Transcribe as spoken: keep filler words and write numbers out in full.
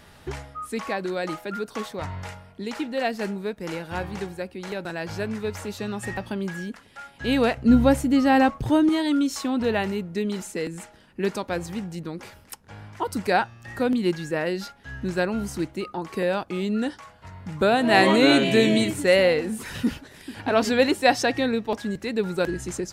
C'est cadeau, allez, faites votre choix. L'équipe de la Jade Move Up, elle est ravie de vous accueillir dans la Jade Move Up Session en cet après-midi. Et ouais, nous voici déjà à la première émission de l'année deux mille seize. Le temps passe vite, dis donc. En tout cas, comme il est d'usage, nous allons vous souhaiter en chœur une bonne année deux mille seize. Alors, je vais laisser à chacun l'opportunité de vous adresser ses